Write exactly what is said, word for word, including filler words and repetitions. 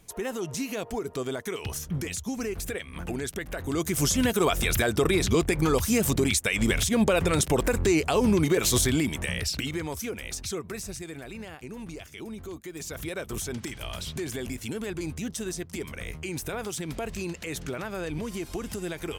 Esperado llega a Puerto de la Cruz. Descubre Extreme, un espectáculo que fusiona acrobacias de alto riesgo, tecnología futurista y diversión para transportarte a un universo sin límites. Vive emociones, sorpresas y adrenalina en un viaje único que desafiará tus sentidos. Desde el diecinueve al veintiocho de septiembre, instalados en Parking Explanada del Muelle Puerto de la Cruz.